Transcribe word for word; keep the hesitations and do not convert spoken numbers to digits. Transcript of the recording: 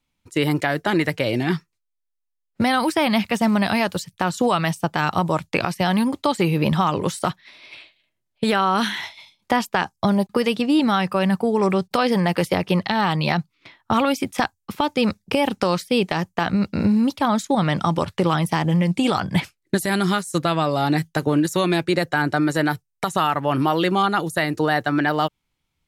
siihen käytetään niitä keinoja. Meillä on usein ehkä semmoinen ajatus, että täällä Suomessa tämä aborttiasia on niin tosi hyvin hallussa. Ja tästä on nyt kuitenkin viime aikoina kuulunut toisen näköisiäkin ääniä. Haluaisit sä, Fatim, kertoa siitä, että mikä on Suomen aborttilainsäädännön tilanne? No sehän on hassu tavallaan, että kun Suomea pidetään tämmöisenä tasa-arvon mallimaana, usein tulee tämmöinen